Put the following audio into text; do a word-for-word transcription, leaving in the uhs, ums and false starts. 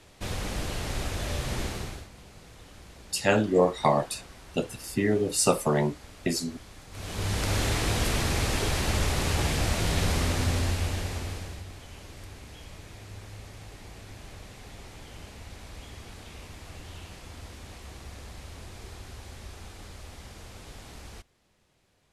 Tell your heart that the fear of suffering is